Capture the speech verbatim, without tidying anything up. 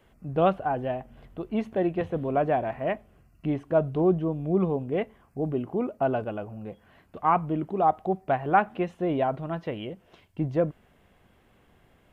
दस आ जाए। तो इस तरीके से बोला जा रहा है कि इसका दो जो मूल होंगे वो बिल्कुल अलग अलग होंगे। तो आप बिल्कुल आपको पहला केस से याद होना चाहिए कि जब